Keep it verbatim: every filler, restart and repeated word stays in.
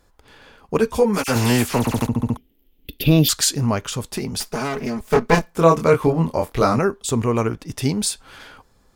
Och det kommer en ny funktion Tasks in Microsoft Teams. Det här är en förbättrad version av Planner som rullar ut i Teams.